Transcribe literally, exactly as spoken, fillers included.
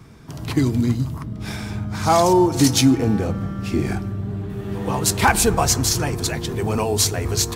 Kill me? How did you end up here? Well, I was captured by some slavers, actually. They weren't all slavers.